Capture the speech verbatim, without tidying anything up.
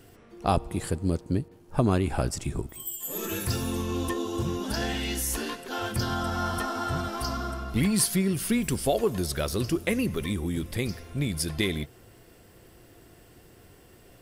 आपकी खिदमत में हमारी हाजिरी होगी। Please feel free to forward this ghazal to anybody who you think needs a daily